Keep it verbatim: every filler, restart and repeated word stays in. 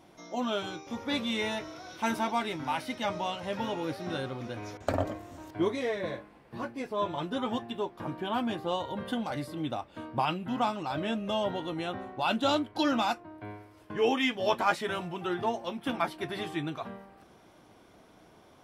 오늘 뚝배기에 한 사발이 맛있게 한번 해 먹어 보겠습니다, 여러분들. 요게 밖에서 만들어 먹기도 간편하면서 엄청 맛있습니다. 만두랑 라면 넣어 먹으면 완전 꿀맛. 요리 못 하시는 분들도 엄청 맛있게 드실 수 있는 거.